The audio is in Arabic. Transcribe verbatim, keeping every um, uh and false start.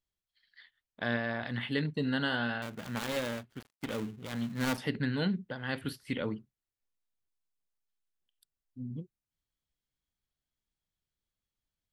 آه انا حلمت ان انا بقى معايا فلوس كتير قوي، يعني ان انا صحيت من النوم بقى معايا فلوس كتير قوي.